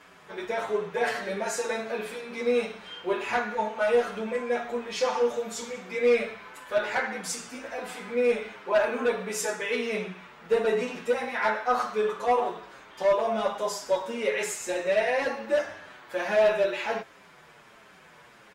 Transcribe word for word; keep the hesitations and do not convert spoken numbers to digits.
بتاخد دخل مثلا ألفين جنيه، والحج هم هياخدوا منك كل شهر خمسمية جنيه، فالحج بستين ألف جنيه وقالوا لك بسبعين، ده بديل تاني عن أخذ القرض. طالما تستطيع السداد فهذا الحج